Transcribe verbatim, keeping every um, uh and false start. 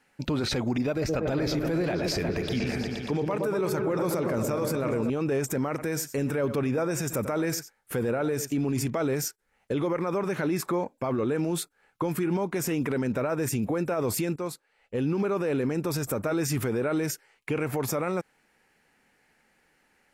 de seguridad estatales y federales en Tequila. Como parte de los acuerdos alcanzados en la reunión de este martes entre autoridades estatales, federales y municipales, el gobernador de Jalisco, Pablo Lemus, confirmó que se incrementará de cincuenta a doscientos el número de elementos estatales y federales que reforzarán la